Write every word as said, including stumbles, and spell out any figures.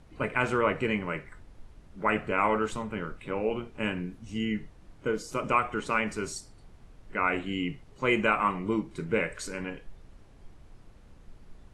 like as they're like getting like wiped out or something or killed, and he, the Doctor Scientist guy, he played that on loop to Bix, and it